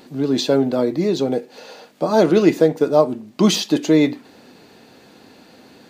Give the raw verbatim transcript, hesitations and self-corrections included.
really sound ideas on it. But I really think that that would boost the trade